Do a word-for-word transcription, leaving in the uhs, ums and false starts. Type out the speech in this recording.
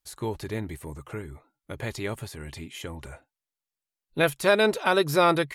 escorted in before the crew, a petty officer at each shoulder. "Lieutenant Alexander